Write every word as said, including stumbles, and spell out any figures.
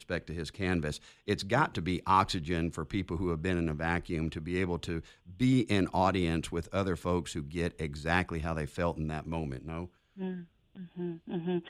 respect to his canvas. It's got to be oxygen for people who have been in a vacuum to be able to be in audience with other folks who get exactly how they felt in that moment, no? Mm-hmm, mm-hmm.